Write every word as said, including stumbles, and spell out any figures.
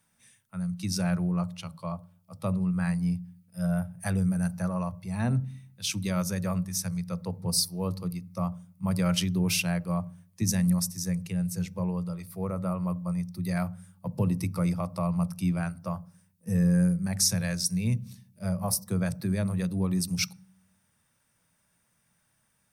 hanem kizárólag csak a, a tanulmányi előmenetel alapján, és ugye az egy antiszemita toposz volt, hogy itt a magyar zsidóság a tizennyolc-tizenkilences baloldali forradalmakban itt ugye a, a politikai hatalmat kívánta ö, megszerezni, ö, azt követően, hogy a dualizmus